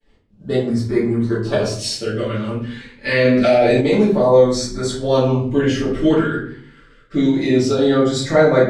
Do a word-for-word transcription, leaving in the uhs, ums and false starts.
make these big nuclear tests that are going on. And uh, it mainly follows this one British reporter who is, uh, you know, just trying to like